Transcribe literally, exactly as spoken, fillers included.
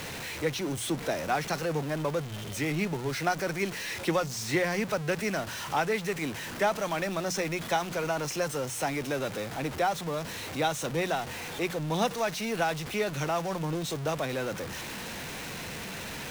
याची उत्सुकता आहे। राज ठाकरे भोंग्यांबाबत जेही घोषणा करतील किंवा ज्याही पद्धतीनं आदेश देतील त्याप्रमाणे मनसैनिक काम करणार असल्याचं सांगितलं जातंय आणि त्याचमुळे या सभेला एक महत्त्वाची राजकीय घडामोड म्हणून सुद्धा पाहिलं जातंय।